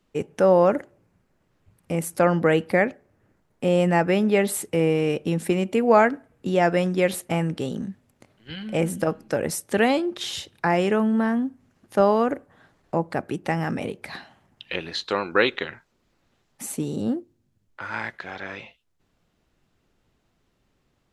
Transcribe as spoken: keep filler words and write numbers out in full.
eh, Thor, Stormbreaker, en Avengers eh, Infinity War y Avengers Endgame. Es Mm, Doctor Strange, Iron Man, Thor o Capitán América. el Stormbreaker. Sí. Ah, caray.